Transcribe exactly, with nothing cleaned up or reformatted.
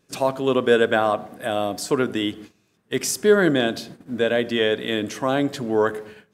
talk a little bit about uh, sort of the experiment that I did in trying to work